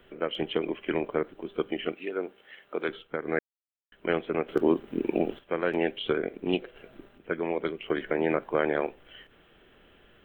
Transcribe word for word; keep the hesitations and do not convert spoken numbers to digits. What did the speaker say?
w dalszym ciągu w kierunku artykułu sto pięćdziesiąt jeden kodeksu karnego, mające na celu ustalenie, czy nikt tego młodego człowieka nie nakłaniał